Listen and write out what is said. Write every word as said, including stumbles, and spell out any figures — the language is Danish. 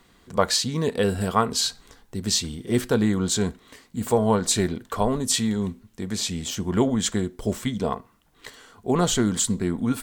vaccineadherens, det vil sige efterlevelse, i forhold til kognitive, det vil sige psykologiske profiler. Undersøgelsen blev udført